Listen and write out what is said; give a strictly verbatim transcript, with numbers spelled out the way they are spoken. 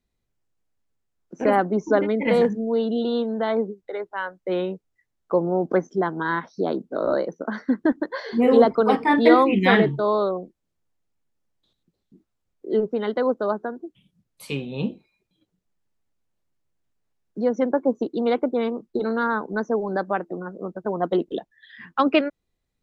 O Pero sea, bastante visualmente es interesante. muy linda, es interesante, como pues la magia y todo eso. Me Y la gustó bastante el conexión, sobre final. todo. ¿El final te gustó bastante? Sí. Yo siento que sí. Y mira que tienen, tiene una, una segunda parte, una, otra segunda película. Aunque